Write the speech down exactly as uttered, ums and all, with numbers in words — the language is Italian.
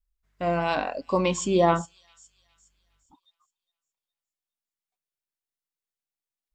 eh, come sia.